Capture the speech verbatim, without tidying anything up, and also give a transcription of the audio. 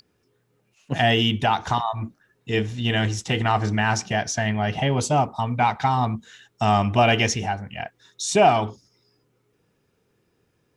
a dot com if, you know, he's taken off his mask yet saying like, hey, what's up? I'm .com. Um, but I guess he hasn't yet. So